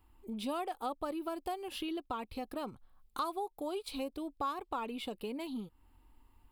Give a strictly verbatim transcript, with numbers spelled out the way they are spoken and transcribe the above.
જડ અપરિવર્તનશીલ પાઠ્યક્રમ આવો કોઈ જ હેતુ પાર પાડી શકે નહીં.